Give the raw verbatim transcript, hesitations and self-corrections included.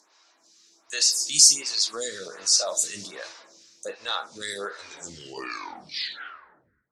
This species is rare in South India, but not rare in the Himalayas.